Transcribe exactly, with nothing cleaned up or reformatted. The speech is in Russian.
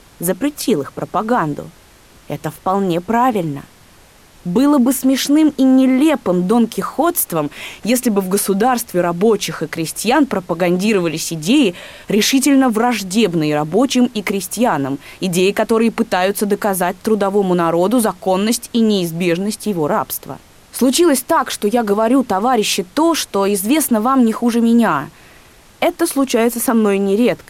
запретил их пропаганду. Это вполне правильно. Было бы смешным и нелепым донкихотством, если бы в государстве рабочих и крестьян пропагандировались идеи, решительно враждебные рабочим и крестьянам, идеи, которые пытаются доказать трудовому народу законность и неизбежность его рабства. Случилось так, что я говорю, товарищи, то, что известно вам не хуже меня. Это случается со мной нередко.